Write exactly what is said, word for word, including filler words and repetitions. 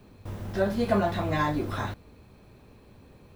เจ้าหน้าที่กำลังทำงานอยู่ค่ะ